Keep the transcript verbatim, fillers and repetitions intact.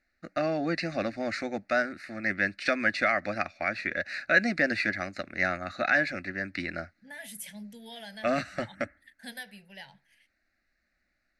哦，我也听好多朋友说过，班夫那边专门去阿尔伯塔滑雪，呃，那边的雪场怎么样啊？和安省这边比呢？那是强多了，那比不了，啊，那比不了。